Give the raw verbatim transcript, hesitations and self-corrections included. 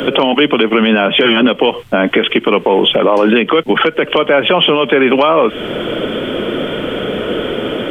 tomber pour les Premières Nations. Il n'y en a pas dans qu'est-ce qu'ils proposent. Alors, ils disent, écoute, vous faites l'exploitation sur nos territoires.